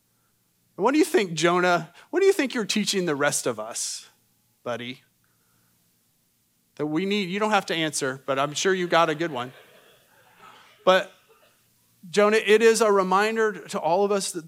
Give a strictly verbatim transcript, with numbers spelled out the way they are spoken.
What do you think, Jonah? What do you think you're teaching the rest of us, buddy? That we need, you don't have to answer, but I'm sure you got a good one. But Jonah, it is a reminder to all of us that